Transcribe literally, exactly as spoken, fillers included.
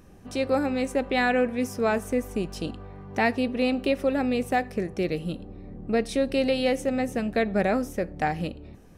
बच्चे को हमेशा प्यार और विश्वास से सींचें ताकि प्रेम के फूल हमेशा खिलते रहें। बच्चों के लिए यह समय संकट भरा हो सकता है।